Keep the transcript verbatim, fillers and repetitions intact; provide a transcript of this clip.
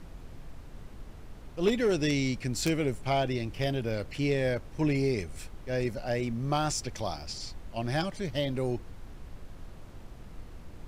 The leader of the Conservative Party in Canada, Pierre Poilievre, gave a masterclass on how to handle